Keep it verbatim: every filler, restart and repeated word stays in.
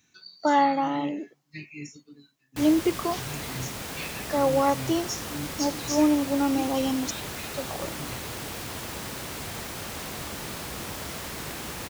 paralímpico, Kawati no obtuvo ninguna medalla en estos Juegos.